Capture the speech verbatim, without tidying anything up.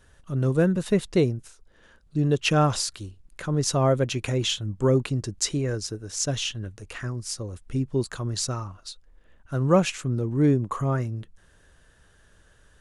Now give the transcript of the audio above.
On November fifteenth, Lunacharsky, Commissar of Education, broke into tears at the session of the Council of People's Commissars and rushed from the room crying,